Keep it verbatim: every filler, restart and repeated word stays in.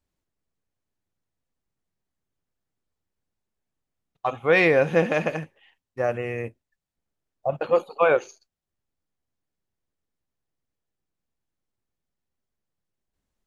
حرفيا. يعني انت كنت صغير.